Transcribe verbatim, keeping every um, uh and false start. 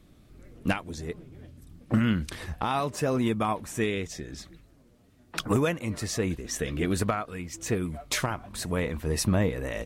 That was it. I'll tell you about theatres. We went in to see this thing. It was about these two tramps waiting for this mate of theirs.